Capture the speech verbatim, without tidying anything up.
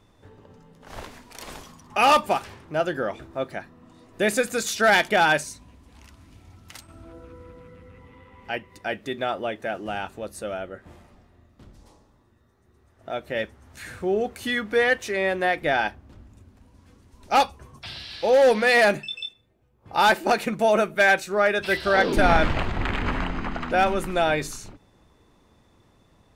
Oh, fuck. Another girl. Okay. This is the strat, guys. I, I did not like that laugh whatsoever. Okay. Pool cue bitch and that guy. Oh! Oh, man. I fucking pulled a batch right at the correct time. That was nice.